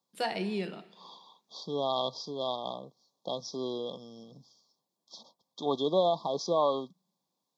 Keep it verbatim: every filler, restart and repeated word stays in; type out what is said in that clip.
在意了。是啊是啊，但是嗯，我觉得还是要